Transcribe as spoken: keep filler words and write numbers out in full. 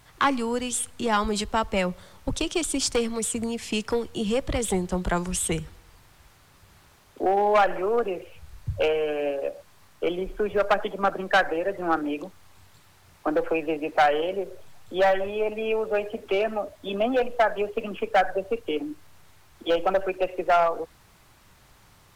Alhures e alma de papel. O que que esses termos significam e representam para você? O alhures, é, ele surgiu a partir de uma brincadeira de um amigo, quando eu fui visitar ele, e aí ele usou esse termo e nem ele sabia o significado desse termo. E aí quando eu fui pesquisar o